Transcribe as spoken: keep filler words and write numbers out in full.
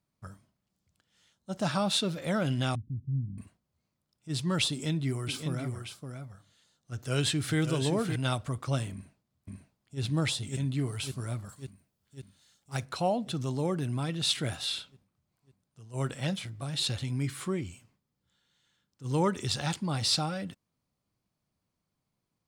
Let the house of Aaron now, his mercy endures forever. endures forever. Let those who fear those the Lord fear now proclaim, his mercy it, endures it, forever. It, it, it, I called to the Lord in my distress. The Lord answered by setting me free. The Lord is at my side.